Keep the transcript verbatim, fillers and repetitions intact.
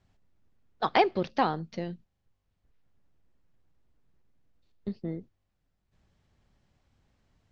No, è importante. Mhm.